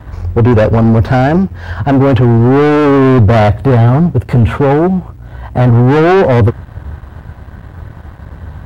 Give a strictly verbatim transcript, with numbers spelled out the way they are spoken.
We'll do that one more time. I'm going to roll back down with control and roll all the